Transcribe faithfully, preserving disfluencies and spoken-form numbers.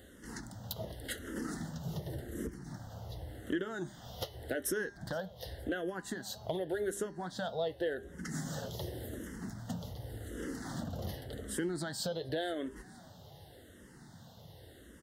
You're done. That's it, okay? Now watch this. I'm gonna bring this up, watch that light there. As soon as I set it down,